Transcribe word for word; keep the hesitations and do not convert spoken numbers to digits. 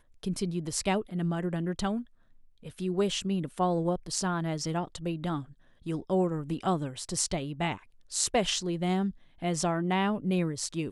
continued the scout in a muttered undertone. "If you wish me to follow up the sign as it ought to be done, you'll order the others to stay back, 'specially them as are now nearest you."